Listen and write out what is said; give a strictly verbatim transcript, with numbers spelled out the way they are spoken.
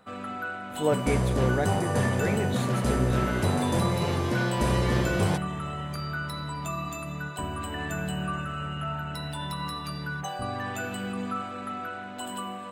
Floodgates were erected and drainage systems.